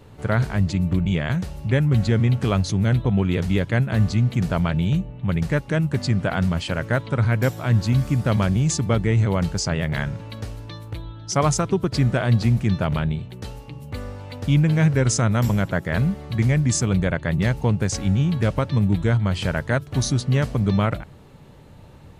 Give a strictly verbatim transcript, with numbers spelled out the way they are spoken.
Terah anjing dunia, dan menjamin kelangsungan pemuliabiakan anjing Kintamani, meningkatkan kecintaan masyarakat terhadap anjing Kintamani sebagai hewan kesayangan. Salah satu pecinta anjing Kintamani, Inengah Darsana mengatakan, dengan diselenggarakannya kontes ini dapat menggugah masyarakat khususnya penggemar